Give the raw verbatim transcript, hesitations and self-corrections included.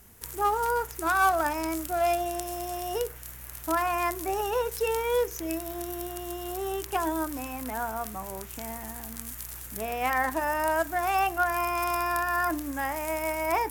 both small and great. When did you see come in a motion? They're hovering round